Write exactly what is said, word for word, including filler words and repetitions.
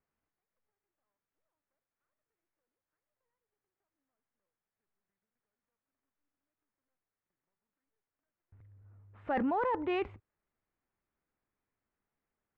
For more updates,